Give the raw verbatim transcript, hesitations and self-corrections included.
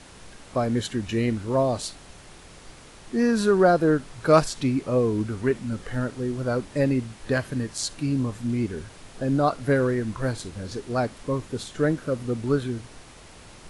by Mister James Ross. It is a rather gusty ode, written apparently without any definite scheme of meter, and not very impressive, as it lacked both the strength of the blizzard